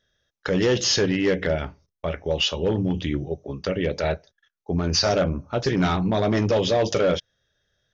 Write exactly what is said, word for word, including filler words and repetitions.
Que lleig seria que, per qualsevol motiu o contrarietat, començàrem a trinar malament dels altres!